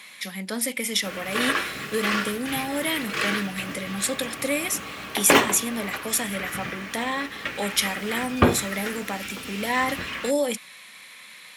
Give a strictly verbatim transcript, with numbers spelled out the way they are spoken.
Entonces, qué sé yo, por ahí durante una hora nos ponemos entre nosotros tres, quizás haciendo las cosas de la facultad o charlando sobre algo particular o